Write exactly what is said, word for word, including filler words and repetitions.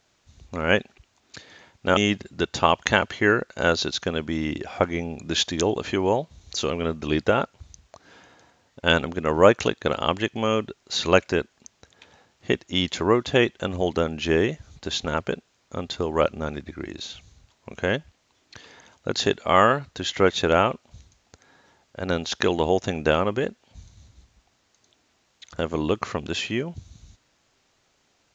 All right. Now I need the top cap here as it's going to be hugging the steel, if you will. So I'm going to delete that. And I'm going to right click on object mode, select it, hit E to rotate, and hold down J to snap it until we're at ninety degrees. Okay. Let's hit R to stretch it out and then scale the whole thing down a bit. Have a look from this view.